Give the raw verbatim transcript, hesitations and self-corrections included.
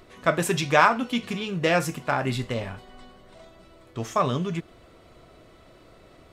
Cabeça de gado que cria em dez hectares de terra. Tô falando de